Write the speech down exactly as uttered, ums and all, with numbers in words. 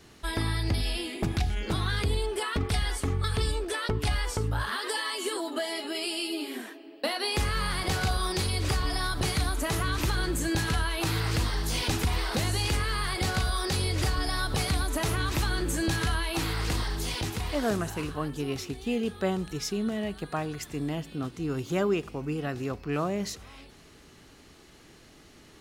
Εδώ είμαστε λοιπόν κυρίες και κύριοι, Πέμπτη σήμερα και πάλι στην ΕΡΤ Νοτίου Αιγαίου, η εκπομπή Ραδιοπλόες